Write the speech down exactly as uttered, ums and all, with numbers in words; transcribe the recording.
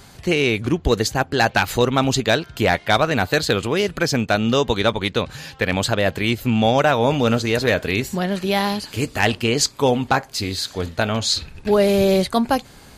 este grupo, de esta plataforma musical que acaba de nacer. Se los voy a ir presentando poquito a poquito. Tenemos a Beatriz Moragón. Buenos días, Beatriz. Buenos días. ¿Qué tal? ¿Qué es Compact Cheese? Cuéntanos. Pues Compact